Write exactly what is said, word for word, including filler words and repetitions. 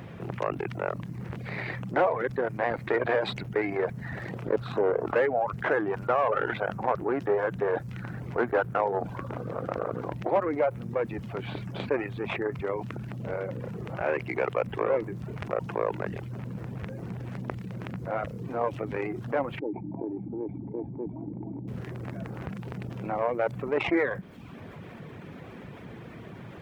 and fund it now. No, it doesn't have to. It has to be, uh, it's, uh, they want a trillion dollars, and what we did, uh, we got no, uh, what do we got in the budget for cities this year, Joe? Uh, I think you got about twelve, about twelve million. Uh, no, for the demonstration cities, for this, this, this. No, that's for this year.